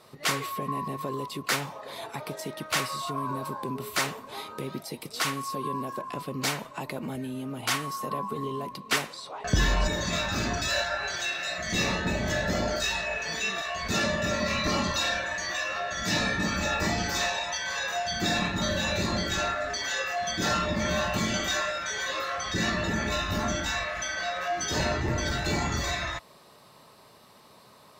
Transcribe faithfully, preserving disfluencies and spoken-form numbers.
Boyfriend that never let you go. I could take you places you ain't never been before. Baby, take a chance so you'll never ever know. I got money in my hands that I really like to blow.